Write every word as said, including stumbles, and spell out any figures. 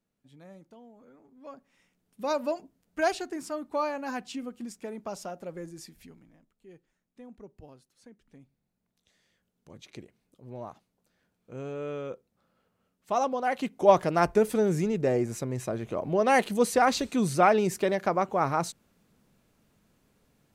Né? Então, vai, vamos, preste atenção em qual é a narrativa que eles querem passar através desse filme, né? Porque tem um propósito, sempre tem. Pode crer. Vamos lá. Uh... Fala, Monark Coca, Nathan Franzini dez, essa mensagem aqui, ó. Monark, você acha que os aliens querem acabar com a raça